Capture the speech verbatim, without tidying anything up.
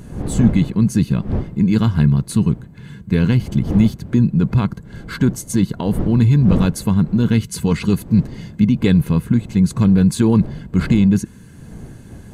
zügig und sicher in ihre Heimat zurück. Der rechtlich nicht bindende Pakt stützt sich auf ohnehin bereits vorhandene Rechtsvorschriften wie die Genfer Flüchtlingskonvention, bestehendes